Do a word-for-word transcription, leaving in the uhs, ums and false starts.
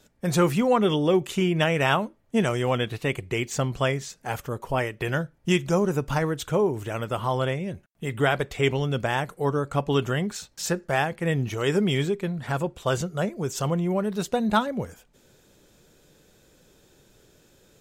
And so if you wanted a low-key night out, you know, you wanted to take a date someplace after a quiet dinner, you'd go to the Pirates Cove down at the Holiday Inn. You'd grab a table in the back, order a couple of drinks, sit back and enjoy the music and have a pleasant night with someone you wanted to spend time with.